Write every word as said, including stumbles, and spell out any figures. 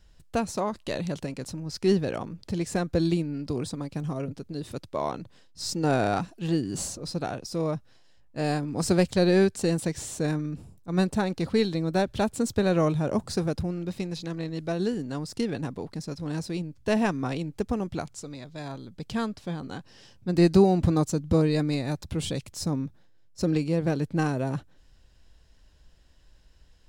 saker helt enkelt som hon skriver om. Till exempel lindor som man kan ha runt ett nyfött barn, snö, ris och sådär. Så, um, och så vecklar det ut sig en slags um, ja, men tankeskildring, och där platsen spelar roll här också, för att hon befinner sig nämligen i Berlin när hon skriver den här boken, så att hon är alltså inte hemma, inte på någon plats som är väl bekant för henne. Men det är då hon på något sätt börjar med ett projekt som, som ligger väldigt nära